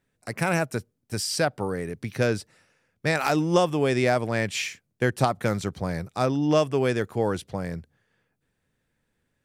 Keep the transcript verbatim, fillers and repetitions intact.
I kind of have to, to separate it because, man, I love the way the Avalanche, their top guns are playing. I love the way their core is playing.